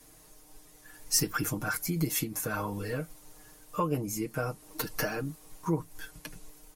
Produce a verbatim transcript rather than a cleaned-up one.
Ces prix font partie des films Farewell organisés par The Time Group.